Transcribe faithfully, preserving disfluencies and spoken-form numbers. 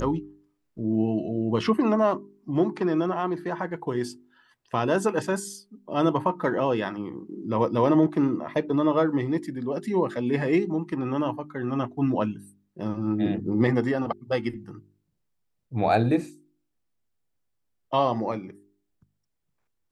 قوي، و- وبشوف ان انا ممكن ان انا اعمل فيها حاجه كويسه. فعلى هذا الاساس انا بفكر اه يعني لو لو انا ممكن احب ان انا اغير مهنتي دلوقتي واخليها ايه، ممكن ان انا افكر ان انا اكون مؤلف. يعني مم. المهنه دي انا بحبها جدا. مؤلف. اه، مؤلف.